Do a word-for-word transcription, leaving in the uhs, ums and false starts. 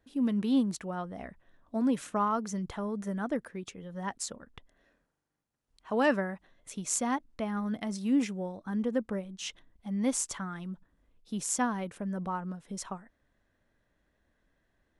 human beings dwell there, only frogs and toads and other creatures of that sort. However, he sat down as usual under the bridge, and this time he sighed from the bottom of his heart.